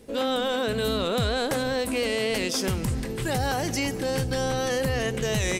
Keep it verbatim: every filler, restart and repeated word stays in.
गानोगेशं राजित Narad